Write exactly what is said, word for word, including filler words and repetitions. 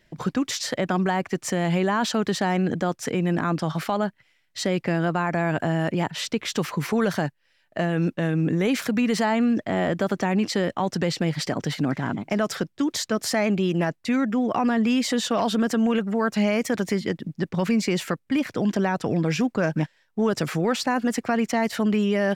op getoetst. En dan blijkt het uh, helaas zo te zijn dat in een aantal gevallen, zeker waar er uh, ja, stikstofgevoelige um, um, leefgebieden zijn, uh, dat het daar niet zo al te best mee gesteld is in Noord-Brabant. En dat getoetst, dat zijn die natuurdoelanalyses, zoals het met een moeilijk woord heet. Dat is, de provincie is verplicht om te laten onderzoeken ja. hoe het ervoor staat met de kwaliteit van die uh,